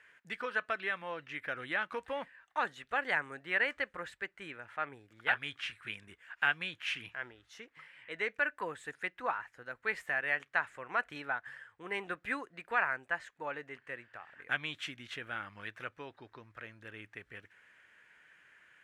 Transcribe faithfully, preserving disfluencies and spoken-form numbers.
Di cosa parliamo oggi, caro Jacopo? Oggi parliamo di rete prospettiva famiglia. Amici, quindi. Amici. Amici. E del percorso effettuato da questa realtà formativa unendo più di quaranta scuole del territorio. Amici, dicevamo, e tra poco comprenderete perché.